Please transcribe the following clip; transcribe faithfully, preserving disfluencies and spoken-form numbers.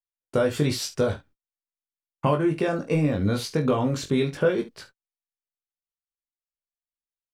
deg friste. Har du ikke en eneste gang spilt høyt?